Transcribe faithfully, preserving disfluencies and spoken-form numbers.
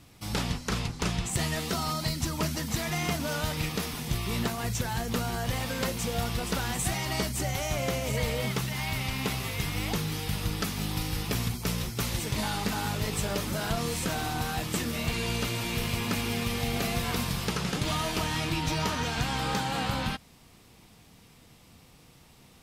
Centerfold angel with a dirty look. You know I tried whatever it took. Lost my sanity. So come a little closer to me.